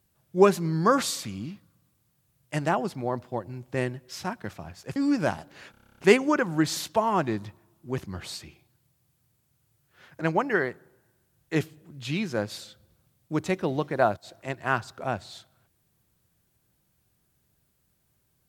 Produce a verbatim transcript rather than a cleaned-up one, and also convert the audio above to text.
was mercy, and that was more important than sacrifice. If they knew that, they would have responded with mercy. And I wonder if Jesus would take a look at us and ask us,